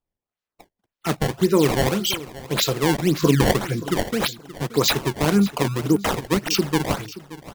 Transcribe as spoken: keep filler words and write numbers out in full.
A partir d'aleshores, els serveis d'informació científics el classificaren com a grup cardíac suburbà.